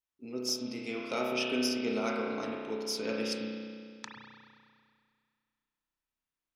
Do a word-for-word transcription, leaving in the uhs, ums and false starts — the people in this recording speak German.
nutzten die geografisch günstige Lage, um eine Burg zu errichten.